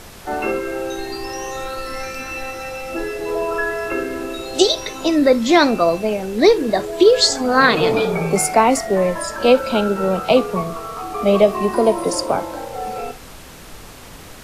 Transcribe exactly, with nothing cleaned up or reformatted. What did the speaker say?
In the jungle, there lived a fierce lion. The sky spirits gave Kangaroo an apron made of eucalyptus bark.